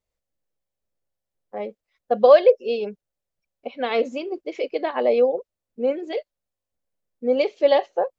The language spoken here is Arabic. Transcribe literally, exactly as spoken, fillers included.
أيوة. طب بقولك ايه، احنا عايزين نتفق كده على يوم ننزل نلف لفة